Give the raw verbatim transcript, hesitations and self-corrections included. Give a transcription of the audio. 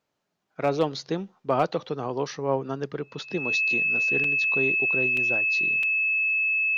Разом з тим, багато хто наголошував на неприпустимості насильницької українізації